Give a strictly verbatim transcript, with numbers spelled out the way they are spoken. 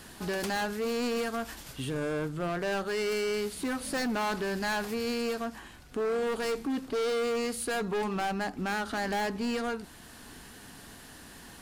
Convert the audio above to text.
de navire, je volerai sur ces mâts de navire pour écouter ce beau marin la dire.